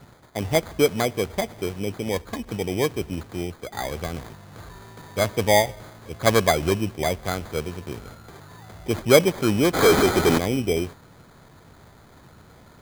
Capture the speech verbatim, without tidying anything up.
and HexBit microtexture makes it more comfortable to work with these tools for hours on end. Best of all, they're covered by Widget's lifetime service agreement. Just register your purchase within ninety days